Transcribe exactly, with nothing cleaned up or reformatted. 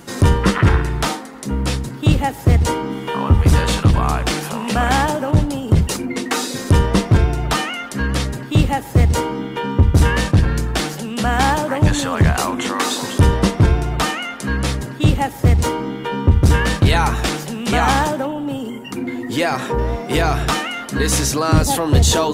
He has set smile on me. He has set smile on me. I guess you like an outro or something. He has set yeah, smile yeah. on me. Yeah, yeah. This is lines from the chosen.